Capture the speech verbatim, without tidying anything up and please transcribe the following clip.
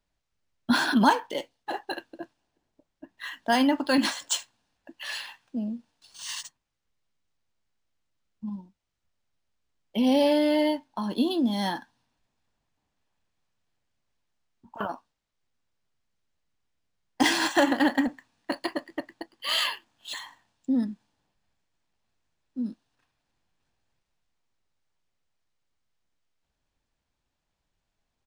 前って、大変なことになっちゃう。うん。うん。ええー、あ、いいね。だから。うん。うん。